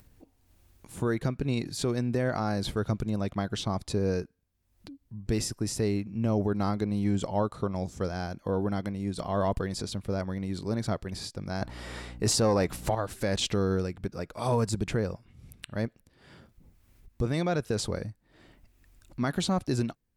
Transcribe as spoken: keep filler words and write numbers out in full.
for a company, so in their eyes, for a company like Microsoft to basically say, no, we're not going to use our kernel for that, or we're not going to use our operating system for that, we're going to use a Linux operating system, that is so like far-fetched, or like like oh, it's a betrayal, right? But think about it this way: Microsoft is an